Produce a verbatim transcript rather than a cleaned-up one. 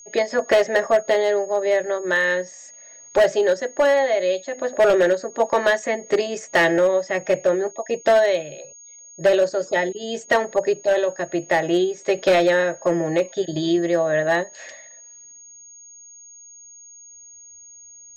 Pienso que es mejor tener un gobierno más, pues si no se puede de derecha, pues por lo menos un poco más centrista, ¿no? O sea, que tome un poquito de, de lo socialista, un poquito de lo capitalista y que haya como un equilibrio, ¿verdad?